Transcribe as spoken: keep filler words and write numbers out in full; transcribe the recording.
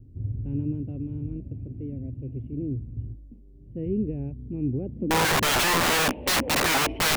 tanaman-tanaman seperti yang ada di sini, sehingga membuat pemilihan